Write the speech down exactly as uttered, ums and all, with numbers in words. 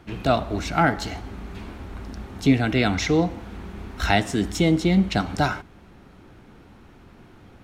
五到五十二节。经上这样说，孩子渐渐长大，